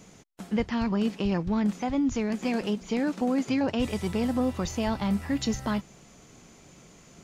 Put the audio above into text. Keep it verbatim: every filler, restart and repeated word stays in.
The PowerWave Air one seven zero zero eight zero four zero eight is available for sale and purchase by